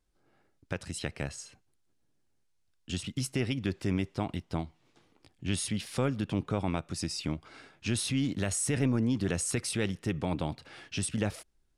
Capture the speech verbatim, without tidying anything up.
Patricia Cass. Je suis hystérique de t'aimer tant et tant. Je suis folle de ton corps en ma possession. Je suis la cérémonie de la sexualité bandante. Je suis la